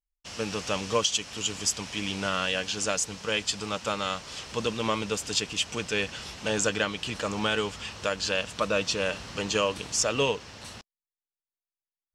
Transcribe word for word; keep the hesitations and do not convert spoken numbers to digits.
Będą tam goście, którzy wystąpili na jakże zacnym projekcie Donathana. Podobno mamy dostać jakieś płyty, zagramy kilka numerów, także wpadajcie, będzie ogień. Salut!